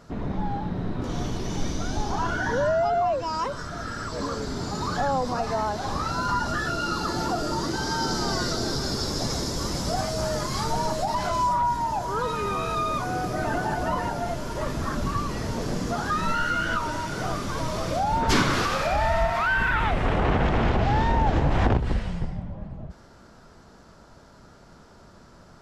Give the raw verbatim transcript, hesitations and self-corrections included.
Oh my gosh. Oh my gosh.